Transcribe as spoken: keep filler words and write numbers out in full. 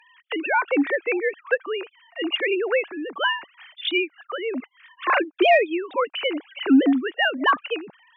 and dropping her fingers quickly and turning away from the glass, she exclaimed, "How dare you, Hortense, come in without knocking?